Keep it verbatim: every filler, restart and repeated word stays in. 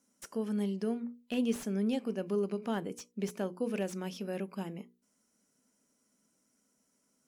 Скованный льдом, Эдисону некуда было бы падать, бестолково размахивая руками.